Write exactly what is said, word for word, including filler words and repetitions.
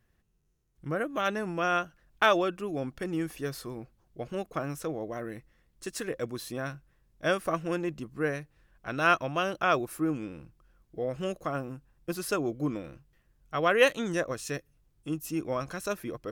Mmarima ne mmaa a wɔaduru wɔn mpanimfie so wɔ ho kwan sɛ wɔware, kyekyere abusua, ɛmfa ho ne diberɛ anaa ɔman a wɔfiri mu. Wɔwɔ ho kwan nso sɛ wogu no. Awareɛ nyɛ ɔhyɛ, nti wɔn ankasa fi ɔpɛ